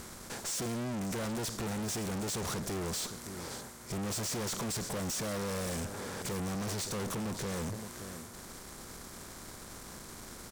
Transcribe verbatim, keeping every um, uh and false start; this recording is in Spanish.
sin grandes planes y grandes objetivos. Y no sé si es consecuencia de que nada más estoy como que